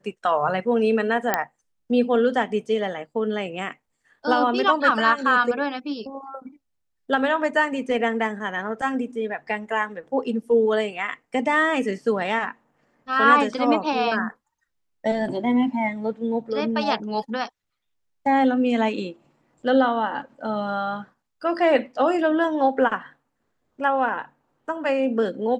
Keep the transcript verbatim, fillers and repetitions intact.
ติดต่ออะไรพวกนี้มันน่าจะมีคนรู้จักดีเจหลายๆคนอะไรอย่างเงี้ยเอเราออะพี่ไม่ต้องไปลองถามราจ้างดีเจคามาด้วยนะพี่เราไม่ต้องไปจ้างดีเจดังๆค่ะนะเราจ้างดีเจแบบกลางๆแบบพวกอินฟูอะไรอย่างเงี้ยก็ได้สวยๆอ่ะใช่เขาน่าจะชอจะได้ไม่แพงบพี่ว่าเออจะได้ไม่แพงลดงบจะได้ประหยัลดงบ ดงบด้วยใช่แล้วมีอะไรอีกแล้วเราอ่ะเออก็แค่โอ้ยแล้วเรื่องงบล่ะเราอ่ะต้องไปเบิกงบ